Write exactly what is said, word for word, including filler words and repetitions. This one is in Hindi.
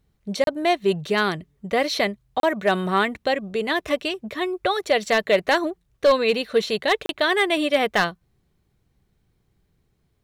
जब मैं विज्ञान, दर्शन और ब्रह्मांड पर बिना थके घंटों चर्चा करता हूँ तो मेरी खुशी का ठिकाना नहीं रहता।